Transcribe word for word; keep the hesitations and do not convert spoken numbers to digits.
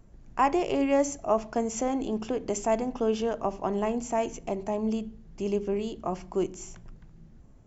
Other areas of concern include the sudden closure of online sites and timely delivery of goods.